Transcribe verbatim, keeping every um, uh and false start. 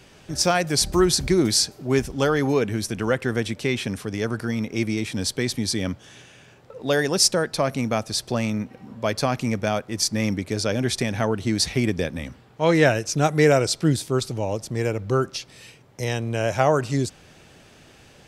Inside the Spruce Goose with Larry Wood, who's the Director of Education for the Evergreen Aviation and Space Museum. Larry, let's start talking about this plane by talking about its name, because I understand Howard Hughes hated that name. Oh yeah, it's not made out of spruce, first of all. It's made out of birch. And uh, Howard Hughes